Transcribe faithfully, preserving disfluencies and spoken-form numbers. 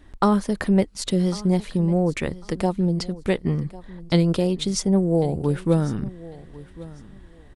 Arthur commits to his nephew Mordred the government of Britain and engages in a war with Rome.